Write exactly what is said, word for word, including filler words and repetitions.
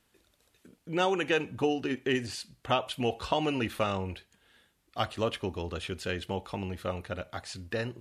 now and again, gold is perhaps more commonly found, archaeological gold, I should say, is more commonly found kind of accidentally